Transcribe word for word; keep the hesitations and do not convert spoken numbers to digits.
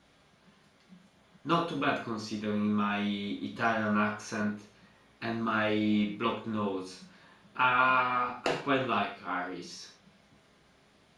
Not too bad considering my Italian accent and my blocked nose. Uh, I quite like Iris.